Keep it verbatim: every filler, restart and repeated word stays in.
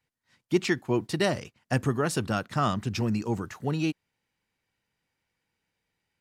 Get your quote today at Progressive dot com to join the over twenty-eight